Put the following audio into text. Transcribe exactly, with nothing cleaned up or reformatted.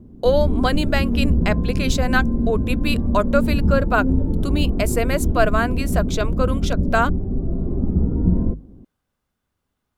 ओ money banking ऍप्लिकेशनाक OTP autofill करपाक तुमी SMS परवानगी सक्षम करूंक शकता?